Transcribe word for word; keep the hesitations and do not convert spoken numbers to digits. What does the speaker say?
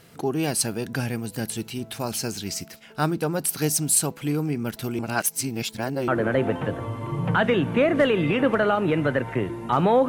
კური ასევე გარემოს დაცვითი თვალსაზრისით. ამიტომაც დღეს მსოფლიო მიმართული მრაცინეშტრana அதில் தேர்தலில் ஈடுபடலாம் என்பதற்கு அமோக